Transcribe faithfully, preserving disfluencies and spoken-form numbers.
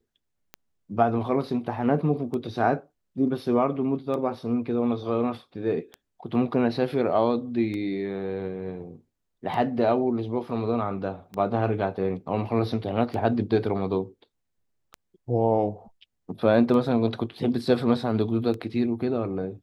بعد ما خلص امتحانات ممكن كنت ساعات دي، بس برضه لمدة أربع سنين كده وأنا صغير وأنا في ابتدائي كنت ممكن أسافر أقضي آه، لحد أول أسبوع في رمضان عندها، بعدها أرجع تاني أول ما أخلص امتحانات لحد بداية رمضان. واو. فأنت مثلا كنت كنت بتحب تسافر مثلا عند جدودك كتير وكده ولا إيه؟